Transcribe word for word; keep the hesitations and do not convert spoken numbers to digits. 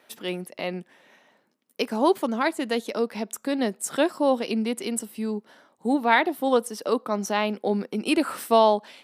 springt. En ik hoop van harte dat je ook hebt kunnen terughoren in dit interview hoe waardevol het dus ook kan zijn om in ieder geval